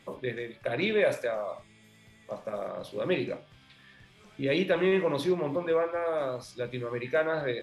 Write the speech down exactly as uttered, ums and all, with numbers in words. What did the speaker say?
desde el Caribe hasta, hasta Sudamérica. Y ahí también he conocido un montón de bandas latinoamericanas de,